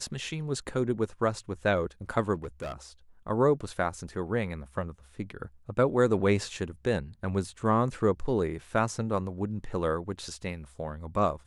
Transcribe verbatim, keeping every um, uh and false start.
This machine was coated with rust without and covered with dust. A rope was fastened to a ring in the front of the figure, about where the waist should have been, and was drawn through a pulley fastened on the wooden pillar which sustained the flooring above.